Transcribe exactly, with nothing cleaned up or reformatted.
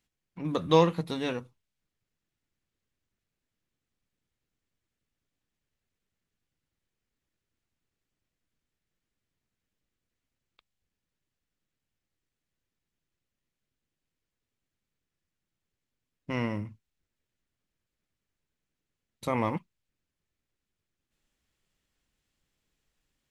B- Doğru, katılıyorum. Hmm, tamam.